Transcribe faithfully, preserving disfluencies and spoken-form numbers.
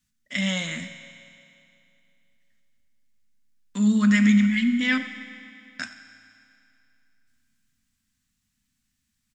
É, o The Big Bang Theory.